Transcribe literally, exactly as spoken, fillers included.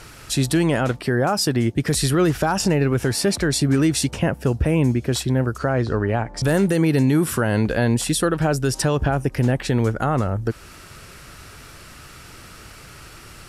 She's doing it out of curiosity because she's really fascinated with her sister. She believes she can't feel pain because she never cries or reacts. Then they meet a new friend, and she sort of has this telepathic connection with Anna. The